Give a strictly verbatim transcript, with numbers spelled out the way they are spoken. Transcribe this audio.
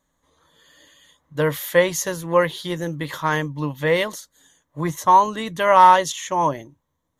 Their faces were hidden behind blue veils, with only their eyes showing.